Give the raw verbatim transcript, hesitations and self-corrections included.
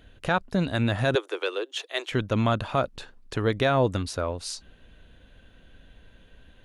Captain and the head of the village entered the mud hut to regale themselves.